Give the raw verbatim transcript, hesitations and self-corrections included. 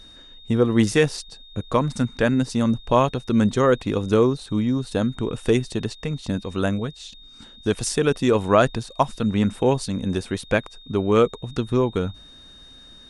He will resist a constant tendency on the part of the majority of those who use them to efface the distinctions of language, the facility of writers often reinforcing in this respect the work of the vulgar.